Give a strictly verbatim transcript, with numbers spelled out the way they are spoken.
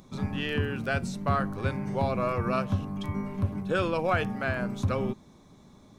thousand years that sparkling water rushed till the white man stole